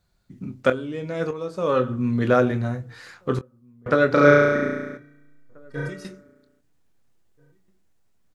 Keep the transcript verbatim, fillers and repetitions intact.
तल लेना है थोड़ा सा और मिला लेना है। और मटर अटर